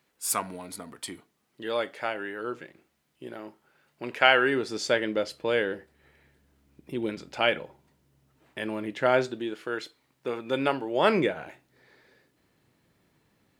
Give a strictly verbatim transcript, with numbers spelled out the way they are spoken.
someone's number two. You're like Kyrie Irving, you know. When Kyrie was the second best player, he wins a title. And when he tries to be the first, the, the number one guy,